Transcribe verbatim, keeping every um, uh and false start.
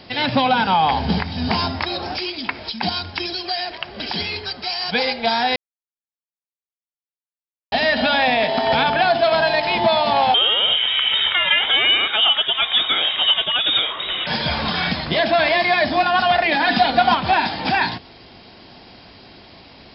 Venezolano. Venga. Eso es. Aplauso para el equipo. Y eso es, ya, ya, sube la mano para arriba. Eso, come on, va, va.